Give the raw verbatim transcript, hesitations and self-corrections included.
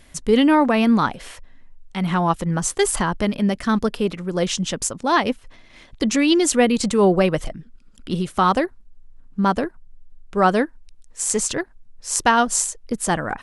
has been in our way in life, and how often must this happen in the complicated relationships of life, the dream is ready to do away with him, be he father, mother, brother, sister, spouse, et cetera.